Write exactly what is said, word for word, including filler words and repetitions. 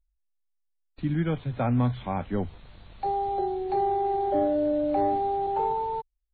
De lytter til Danmarks Radio.